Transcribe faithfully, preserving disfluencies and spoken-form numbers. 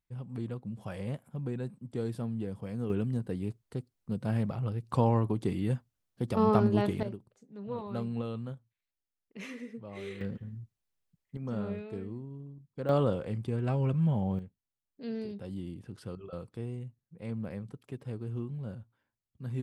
Cái hobby đó cũng khỏe, hobby đó chơi xong về khỏe người lắm nha, tại vì cái người ta hay bảo là cái core của chị á, cái trọng Ờ tâm của là chị nó phải, được đúng nó được rồi. nâng lên á. Rồi ờ, nhưng Trời mà ơi. kiểu cái đó là em chơi lâu lắm rồi. Kiểu, Ừ. tại vì thực sự là cái em là em thích cái theo cái hướng là nó